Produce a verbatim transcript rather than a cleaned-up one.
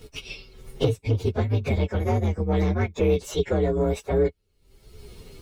Es principalmente recordada como la amante del psicólogo estadounidense